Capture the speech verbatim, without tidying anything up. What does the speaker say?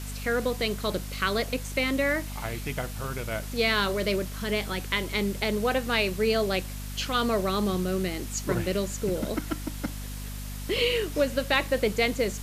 terrible thing called a palate expander. I think I've heard of that. Yeah, where they would put it like, and, and, and one of my real like trauma-rama moments from right. middle school was the fact that the dentist